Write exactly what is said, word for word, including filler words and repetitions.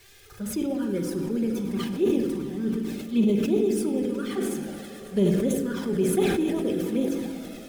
تصل على سهولة تحرير القناة لمكان الصور وحسب، بل تسمح بسحبها وإفلاتها